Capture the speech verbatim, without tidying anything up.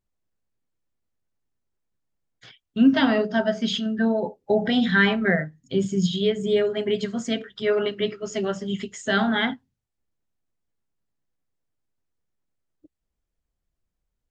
Então, eu estava assistindo Oppenheimer esses dias e eu lembrei de você, porque eu lembrei que você gosta de ficção, né?